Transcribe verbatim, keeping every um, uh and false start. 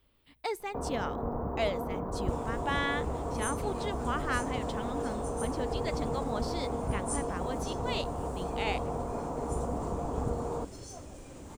二三九二三九八八。想要复制华航还有长荣航、环球金的成功模式，赶快把握机会，零二